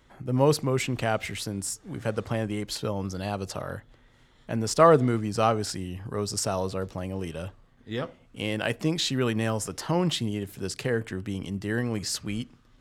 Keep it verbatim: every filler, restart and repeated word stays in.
the most motion capture since we've had the Planet of the Apes films and Avatar. And the star of the movie is obviously Rosa Salazar playing Alita. Yep. And I think she really nails the tone she needed for this character of being endearingly sweet